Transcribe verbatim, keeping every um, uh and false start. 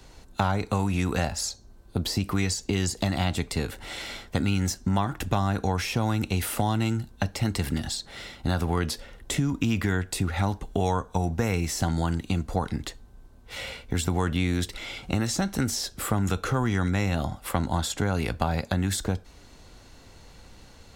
I O U S. Obsequious is an adjective that means marked by or showing a fawning attentiveness. In other words, too eager to help or obey someone important. Here's the word used in a sentence from the Courier Mail from Australia by Anuska